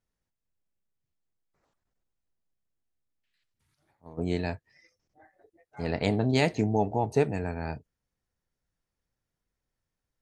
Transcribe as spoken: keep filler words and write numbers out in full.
Ờ, vậy là vậy là em đánh giá chuyên môn của ông sếp này là, là